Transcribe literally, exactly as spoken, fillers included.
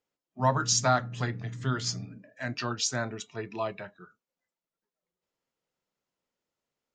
Robert Stack played McPherson and George Sanders played Lydecker.